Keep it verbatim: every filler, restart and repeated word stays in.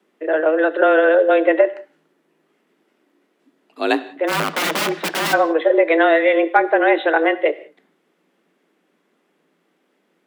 Lo, lo, lo, lo, lo intenté. Hola. Tengo la conclusión de que no, el impacto no es solamente